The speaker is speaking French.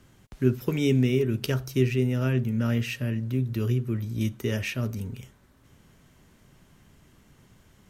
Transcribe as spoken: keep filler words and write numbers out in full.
Le premier mai, le quartier général du maréchal duc de Rivoli était à Scharding.